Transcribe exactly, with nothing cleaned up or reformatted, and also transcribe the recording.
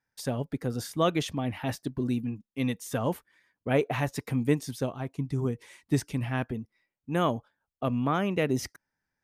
self, because a sluggish mind has to believe in, in itself, right? It has to convince itself, I can do it. This can happen. No, a mind that is